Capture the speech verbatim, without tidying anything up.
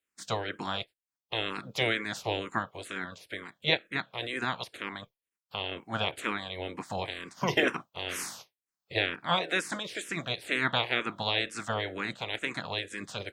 story by uh, doing this while the group was there and just being like, yep, yep, I knew that was coming, uh, without killing anyone beforehand. Yeah. Um, yeah. Uh, there's some interesting bits here about how the blades are very weak, and I think it leads into the